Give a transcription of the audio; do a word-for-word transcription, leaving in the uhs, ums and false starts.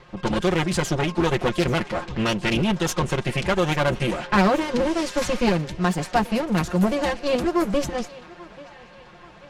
Automotor revisa su vehículo de cualquier marca. Mantenimientos con certificado de garantía. Ahora nueva exposición, más espacio, más comodidad y el nuevo Business.